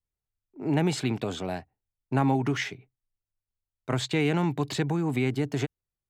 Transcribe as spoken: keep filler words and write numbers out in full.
Nemyslím to zle, na mou duši. Prostě jenom potřebuju vědět, že